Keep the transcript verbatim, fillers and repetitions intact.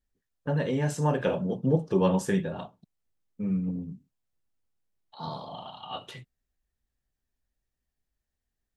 だんだん円安もあるからも、もっと上乗せみたいな。うん。ああ、